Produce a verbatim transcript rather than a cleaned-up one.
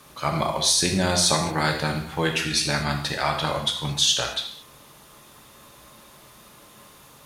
Programme aus Singer, Songwritern, Poetry Slammern, Theater und Kunst statt.